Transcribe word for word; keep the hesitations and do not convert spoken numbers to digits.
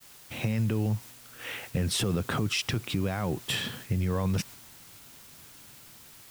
handle. And so the coach took you out and you're on the